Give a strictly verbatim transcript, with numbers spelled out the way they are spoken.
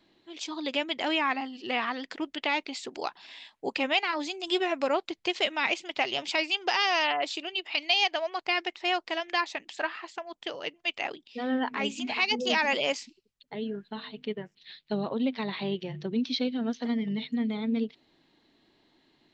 نعمل شغل جامد قوي على ال... على الكروت بتاعة السبوع. وكمان عاوزين نجيب عبارات تتفق مع اسم تالية، مش عايزين بقى شيلوني بحنية ده ماما تعبت فيا والكلام ده، عشان بصراحة حاسة موت وقدمت قوي. لا لا لا، عايزين عايزين بقى حاجة تليق حاجة على كده. الاسم. ايوه صح كده. طب هقول لك على حاجه، طب انت شايفه مثلا ان احنا نعمل